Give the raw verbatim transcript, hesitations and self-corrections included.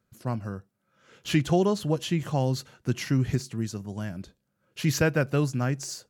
from her. She told us what she calls the true histories of the land. She said that those nights